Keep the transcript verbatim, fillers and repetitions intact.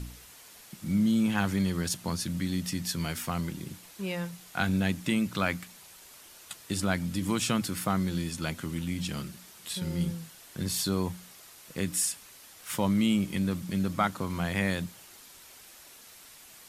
me having a responsibility to my family. Yeah. And I think like it's like devotion to family is like a religion to mm. me. And so it's for me in the in the back of my head,